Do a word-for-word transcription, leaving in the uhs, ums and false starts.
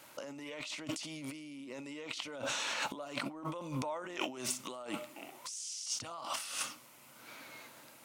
and the extra T V and the extra, like, we're bombarded with, like, stuff.